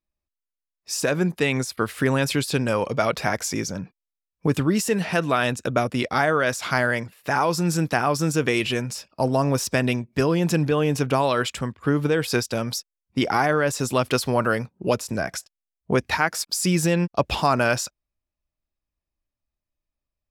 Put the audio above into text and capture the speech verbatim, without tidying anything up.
Seven things for freelancers to know about tax season. With recent headlines about the I R S hiring thousands and thousands of agents, along with spending billions and billions of dollars to improve their systems, the I R S has left us wondering what's next. With tax season upon us,